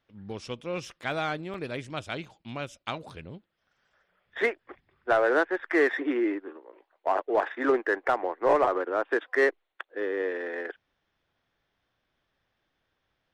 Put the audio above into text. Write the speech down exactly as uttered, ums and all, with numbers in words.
vosotros cada año le dais más, más auge, ¿no? Sí, la verdad es que sí, o, o así lo intentamos, ¿no? La verdad es que eh,